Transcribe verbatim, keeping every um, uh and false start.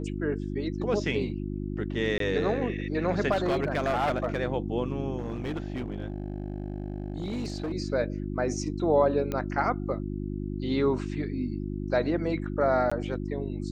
de perfeito. Como assim? Porque eu não, eu não você reparei descobre que ela, que, ela, que ela é robô no, no meio do filme, né? Isso, isso, é. Mas se tu olha na capa, e o filme daria meio que pra já ter uns